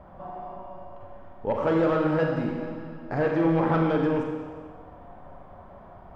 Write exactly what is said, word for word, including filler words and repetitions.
وخير الهدي هدي محمد